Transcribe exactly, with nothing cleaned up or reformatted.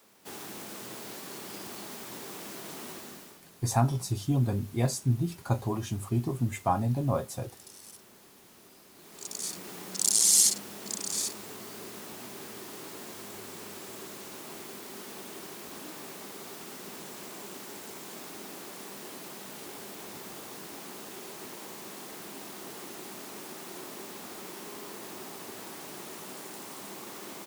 Es handelt sich hier um den ersten nicht-katholischen Friedhof in Spanien der Neuzeit.